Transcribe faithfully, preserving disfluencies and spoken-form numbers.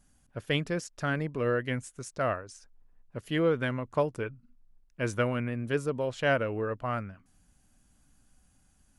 a faintest tiny blur against the stars, a few of them occulted, as though an invisible shadow were upon them.